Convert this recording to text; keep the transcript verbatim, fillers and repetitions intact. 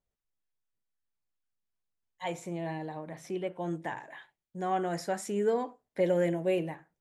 Ay, señora Laura, si le contara. No, no, eso ha sido, pero de novela.